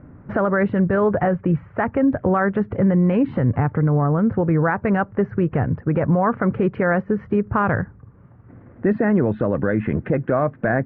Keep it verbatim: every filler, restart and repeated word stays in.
Celebration, billed as the second largest in the nation after New Orleans, will be wrapping up this weekend. We get more from K T R S's Steve Potter. This annual celebration kicked off back